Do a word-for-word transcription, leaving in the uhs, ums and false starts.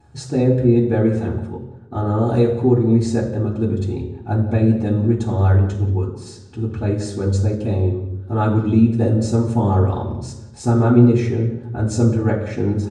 They appeared very thankful, and I accordingly set them at liberty, and bade them retire into the woods, to the place whence they came, and I would leave them some firearms, some ammunition, and some directions